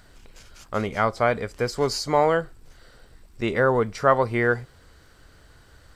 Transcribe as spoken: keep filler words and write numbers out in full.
on the outside. If this was smaller, the air would travel here